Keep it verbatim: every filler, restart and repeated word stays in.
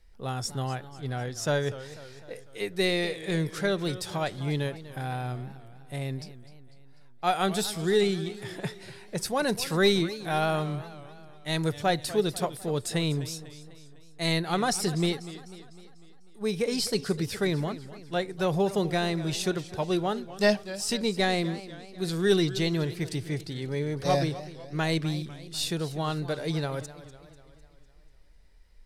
last, last night, night, you know. You know so so it, they're an incredibly tight unit, um, and I, I'm just really... it's one and three, um, and we've played two of the top four teams, and I must admit, we easily could be three and one. Like the Hawthorn game, we should have probably won. Yeah. Sydney game was really genuine fifty-fifty. I mean, we probably yeah. maybe should have won, but, you know, it's...